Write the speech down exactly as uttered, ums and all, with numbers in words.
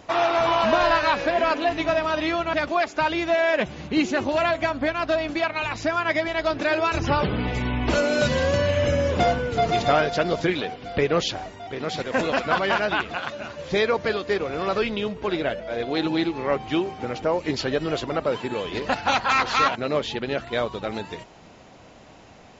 Málaga cero, Atlético de Madrid uno, se acuesta líder y se jugará el campeonato de invierno la semana que viene contra el Barça. Y estaba echando Thriller, penosa, penosa, te juro, que no vaya nadie. Cero pelotero, no la doy ni un poligrán. La de Will Will Rock You, me lo he estado ensayando una semana para decirlo hoy, ¿eh? O sea, no, no, si he venido asqueado totalmente.